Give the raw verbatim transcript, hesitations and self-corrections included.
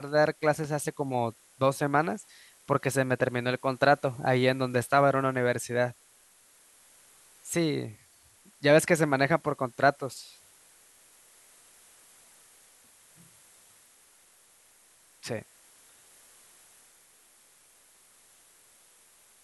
dar clases hace como dos semanas porque se me terminó el contrato ahí en donde estaba, era una universidad. Sí, ya ves que se maneja por contratos. Sí.